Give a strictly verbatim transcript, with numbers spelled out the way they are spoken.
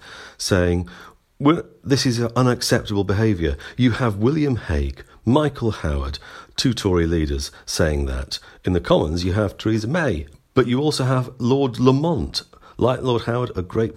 saying, We're, this is unacceptable behaviour. You have William Hague, Michael Howard, two Tory leaders saying that. In the Commons, you have Theresa May, but you also have Lord Lamont, like Lord Howard, a great